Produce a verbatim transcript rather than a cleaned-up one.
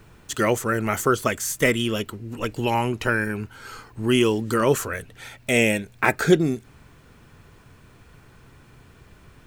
girlfriend, my first like steady, like like long-term real girlfriend. And I couldn't